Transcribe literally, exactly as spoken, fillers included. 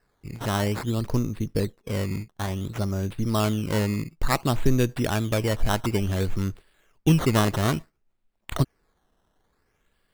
gleich, wie man Kundenfeedback ähm, einsammelt, wie man ähm, Partner findet, die einem bei der Fertigung helfen und so weiter.